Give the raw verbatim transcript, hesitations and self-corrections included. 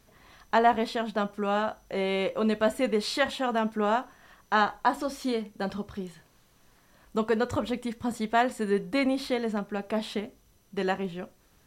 à la recherche d'emploi et on est passé des chercheurs d'emploi à associés d'entreprise. Donc notre objectif principal, c'est de dénicher les emplois cachés de la région